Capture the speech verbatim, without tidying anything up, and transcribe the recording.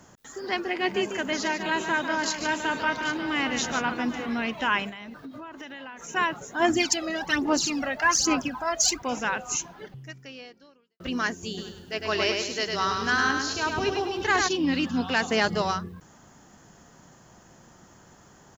Suntem pregătiți că deja clasa a doua și clasa a patra nu mai are școala pentru noi taine. Foarte relaxați. În zece minute am fost și îmbrăcați și echipați și pozați. Cred că e dorul de prima zi de colegi și de doamna și apoi vom intra și în ritmul clasei a doua.